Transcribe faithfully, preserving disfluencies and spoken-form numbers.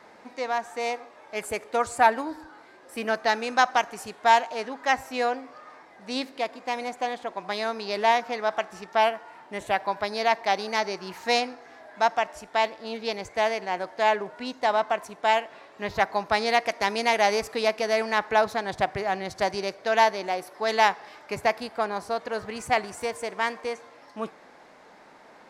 Va a ser el sector salud, sino también va a participar educación, D I F, que aquí también está nuestro compañero Miguel Ángel, va a participar nuestra compañera Karina de DIFEN, va a participar en Bienestar de la doctora Lupita, va a participar nuestra compañera, que también agradezco, ya que dar un aplauso a nuestra, a nuestra directora de la escuela que está aquí con nosotros, Brisa Lisset Cervantes. Muy